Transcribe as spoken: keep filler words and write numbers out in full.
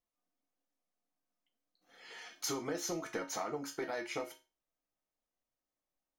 Zur Messung der Zahlungsbereitschaft